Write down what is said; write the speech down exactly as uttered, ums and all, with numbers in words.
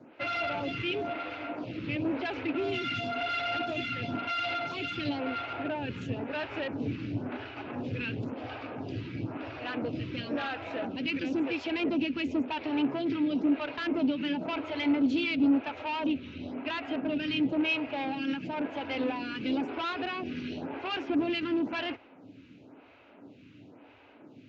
E muchas beginning. Excellent, grazie, grazie a tutti. Grazie. Grande Tatiana. Grazie. Ha detto grazie. Semplicemente che questo è stato un incontro molto importante dove la forza e l'energia è venuta fuori grazie prevalentemente alla forza della, della squadra. Forse volevano fare